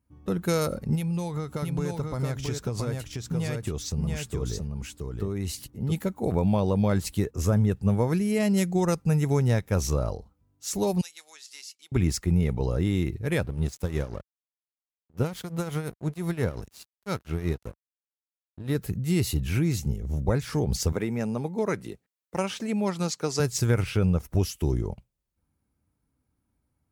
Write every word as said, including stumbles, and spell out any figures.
Только немного, как немного, бы это помягче бы сказать, помягче сказать неотесанным, неотесанным что ли. То есть никакого маломальски заметного влияния город на него не оказал. Словно его здесь и близко не было, и рядом не стояло. Даша даже удивлялась, как же это? Лет десять жизни в большом современном городе прошли, можно сказать, совершенно впустую.